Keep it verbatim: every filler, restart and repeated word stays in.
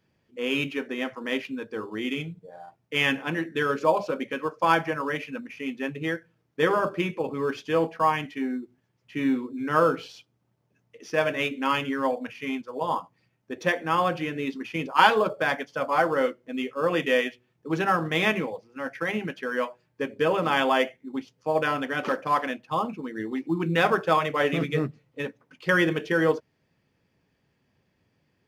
age of the information that they're reading. Yeah. And under, there is also, because we're five generations of machines into here, there are people who are still trying to to nurse seven, eight, nine-year-old machines along. The technology in these machines, I look back at stuff I wrote in the early days. It was in our manuals, it was in our training material that Bill and I, like, we fall down on the ground and start talking in tongues when we read. We, we would never tell anybody to even get and carry the materials